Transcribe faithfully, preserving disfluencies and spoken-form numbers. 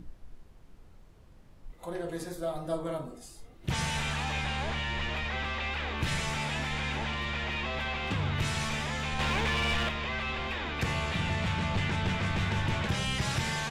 これがベセスダアンダーグラウンドです。